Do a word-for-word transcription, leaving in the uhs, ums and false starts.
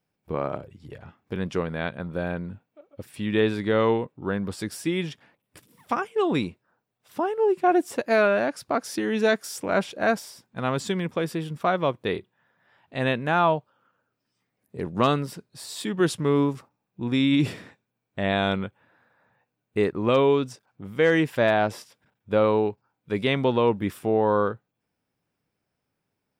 But yeah, been enjoying that. And then a few days ago, Rainbow Six Siege finally, finally got its uh, Xbox Series X slash S, and I'm assuming PlayStation five update. And it now, it runs super smoothly, and it loads very fast, though the game will load before